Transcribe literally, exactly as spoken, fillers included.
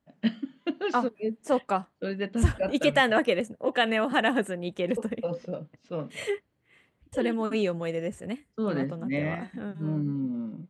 そあ、れそうか。それで助そう、行けかったんたわけです。お金を払わずに行けるという。そうそうそう、そう。それもいい思い出ですね、そうです今となっては。ね。ううん。ん。